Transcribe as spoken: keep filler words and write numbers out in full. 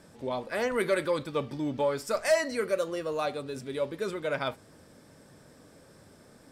Wow, and we're gonna go into the blue, boys. So, and you're gonna leave a like on this video because we're gonna have